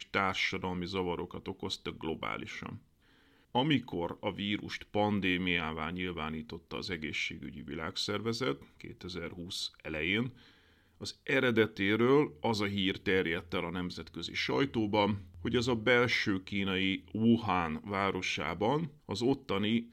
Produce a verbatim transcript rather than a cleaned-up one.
társadalmi zavarokat okoztak globálisan. Amikor a vírust pandémiává nyilvánította az Egészségügyi Világszervezet kétezer-húsz elején, az eredetéről az a hír terjedt el a nemzetközi sajtóban, hogy az a belső kínai Wuhan városában az ottani